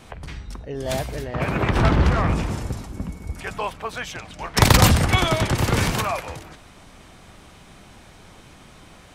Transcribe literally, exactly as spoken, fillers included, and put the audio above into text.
ไอ้แลบไอ้แลบ Get those positions. We're being done. Bravo.